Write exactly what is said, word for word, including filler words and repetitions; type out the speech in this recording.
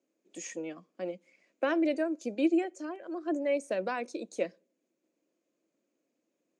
düşünüyor. Hani ben bile diyorum ki bir yeter ama hadi neyse belki iki.